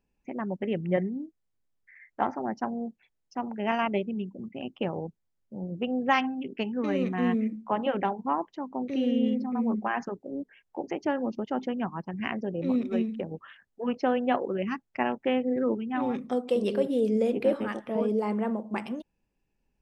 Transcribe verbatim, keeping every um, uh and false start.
sẽ là một cái điểm nhấn đó. Xong rồi trong trong cái gala đấy thì mình cũng sẽ kiểu ừ, vinh danh những cái người ừ, mà ừ, có nhiều đóng góp cho công ty ừ, trong năm vừa ừ, qua, rồi cũng cũng sẽ chơi một số trò chơi nhỏ chẳng hạn, rồi để mọi ừ, người ừ, kiểu vui chơi nhậu rồi hát karaoke cái đồ với nhau ấy. ừ. Ok, vậy có thì gì thì lên kế tôi thấy hoạch cũng vui. rồi làm ra một bản